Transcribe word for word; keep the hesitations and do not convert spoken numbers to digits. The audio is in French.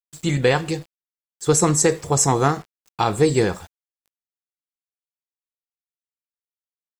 Spielberg, soixante-sept trois cent vingt à Weyer